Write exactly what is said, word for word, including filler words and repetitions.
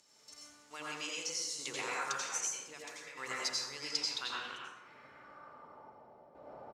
When we made a decision to do advertising, we were that really tough time.